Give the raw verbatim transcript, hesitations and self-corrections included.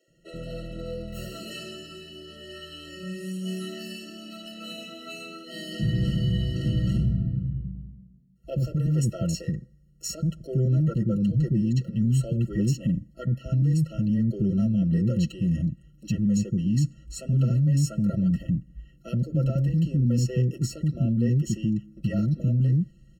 अब खबरें विस्तार से। सख्त कोरोना प्रतिबंधों के बीच न्यू साउथ वेल्स ने अट्ठानवे स्थानीय कोरोना मामले दर्ज किए हैं, जिनमें से बीस समुदाय में संक्रामक हैं। आपको बता दें कि इनमें से इकसठ मामले किसी ज्ञात मामले